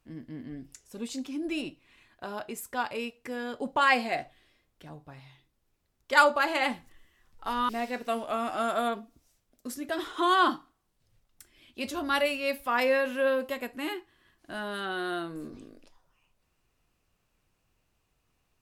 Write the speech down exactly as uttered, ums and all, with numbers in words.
Solution की Hindi, uh, इसका एक uh, उपाय है. क्या उपाय है? क्या उपाय है? uh, मैं क्या बताऊं? uh, uh, uh, उसने कहा हाँ, ये जो हमारे ये फायर uh, क्या कहते हैं, uh,